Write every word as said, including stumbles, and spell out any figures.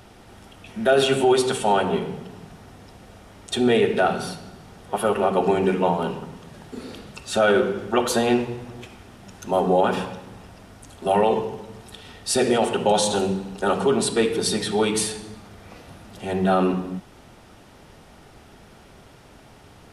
Does your voice define you? To me, it does. I felt like a wounded lion. So Roxanne, my wife, Laurel, sent me off to Boston, and I couldn't speak for six weeks. And um,